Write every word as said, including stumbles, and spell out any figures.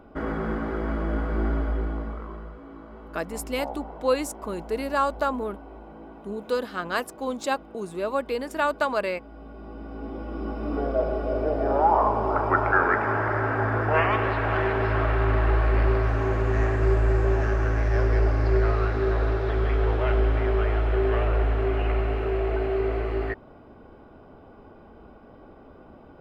म्हाका दिसलें तूं पयस खंय तरी रावता म्हूण. तूं तर हांगांच कोनशाक उजवे वटेनच रावता मरे.